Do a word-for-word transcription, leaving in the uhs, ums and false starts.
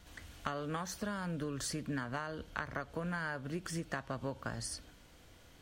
El nostre endolcit Nadal arracona abrics i tapaboques.